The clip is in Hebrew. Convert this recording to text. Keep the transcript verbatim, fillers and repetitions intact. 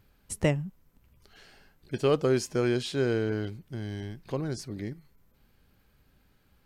אויסטר. פטריות אויסטר יש uh, uh, כל מיני סוגים.